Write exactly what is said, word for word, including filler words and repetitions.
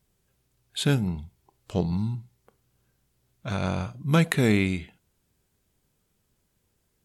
ซึ่งผมไม่เคย